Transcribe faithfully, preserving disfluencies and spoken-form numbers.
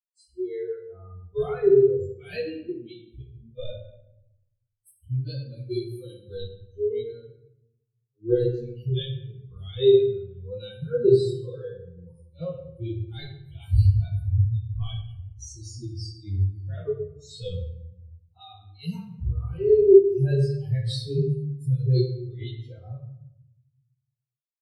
where um, Brian was. I didn't even meet him, but he met my good friend Reggie Joyner. Reggie connected with Brian, and when I heard his story, I'm like, oh, dude, I got that on the podcast. This is incredible. So, um, yeah, Brian has actually done a great job